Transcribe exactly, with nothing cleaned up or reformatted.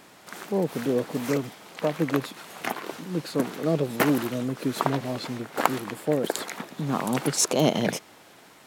What I could do, I could um, probably get make some a lot of wood and make you a small house in the, in the forest. No, I'll be scared.